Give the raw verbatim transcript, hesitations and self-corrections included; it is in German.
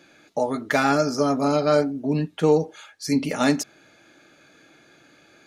Ogasawara Gunto sind die einzigen